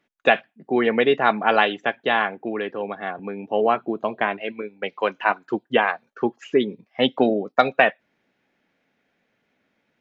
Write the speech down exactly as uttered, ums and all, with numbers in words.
จัด กูยังไม่ได้ทำอะไรสักอย่าง กูเลยโทรมาหามึง เพราะว่ากูต้องการให้มึงเป็นคนทำทุกอย่าง ทุกสิ่งให้กู ตั้งแต่